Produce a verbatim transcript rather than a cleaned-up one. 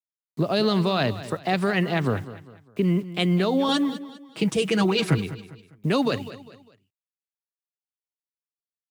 L'olam va'ed, forever and ever. And no one can take it away from you. Nobody.